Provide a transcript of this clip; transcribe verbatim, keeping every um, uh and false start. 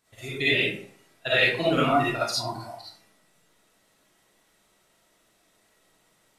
récupéré avec comblement des parties manquantes.